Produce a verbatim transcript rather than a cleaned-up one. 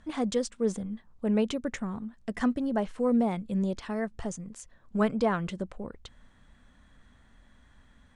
had just risen when Maitre Bertram, accompanied by four men in the attire of peasants, went down to the port.